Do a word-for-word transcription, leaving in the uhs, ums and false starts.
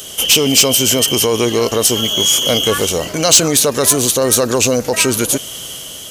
przewodniczący Związku Zawodowego Pracowników N K F S A. Nasze miejsca pracy zostały zagrożone poprzez decyzję